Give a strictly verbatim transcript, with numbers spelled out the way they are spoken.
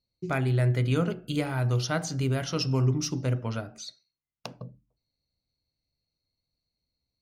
Principal i l'anterior hi ha adossats diversos volums superposats.